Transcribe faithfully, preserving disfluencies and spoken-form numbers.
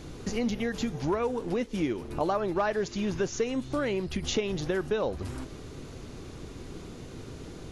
is engineered to grow with you, allowing riders to use the same frame to change their build.